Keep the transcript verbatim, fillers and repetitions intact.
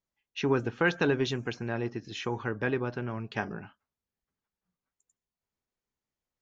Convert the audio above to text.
She was the first television personality to show her belly button on camera.